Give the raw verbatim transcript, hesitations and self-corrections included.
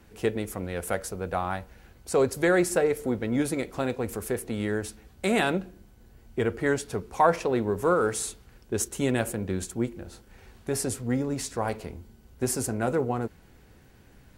kidney from the effects of the dye. So it's very safe. We've been using it clinically for fifty years, and it appears to partially reverse this T N F-induced weakness. This is really striking. This is another one of